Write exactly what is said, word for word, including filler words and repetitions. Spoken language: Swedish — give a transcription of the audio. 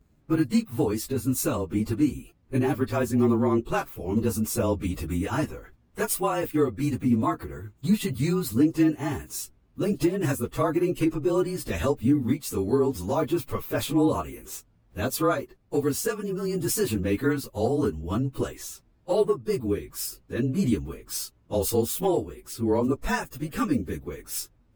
But a deep voice doesn't sell B two B, and advertising on the wrong platform doesn't sell B two B either. That's why if you're a B two B marketer, you should use LinkedIn ads. LinkedIn has the targeting capabilities to help you reach the world's largest professional audience. That's right, over seventy million decision makers all in one place. All the big wigs and medium wigs, also small wigs who are on the path to becoming big wigs.